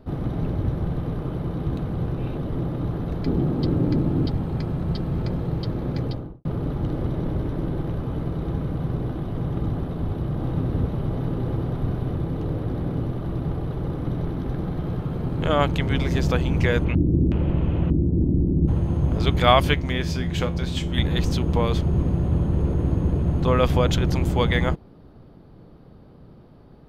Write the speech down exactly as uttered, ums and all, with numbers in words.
Ja, gemütliches Dahingleiten. Also grafikmäßig schaut das Spiel echt super aus. Toller Fortschritt zum Vorgänger.